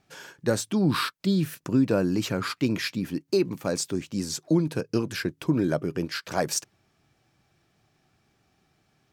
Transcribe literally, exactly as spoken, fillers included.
Dass du, stiefbrüderlicher Stinkstiefel, ebenfalls durch dieses unterirdische Tunnellabyrinth streifst.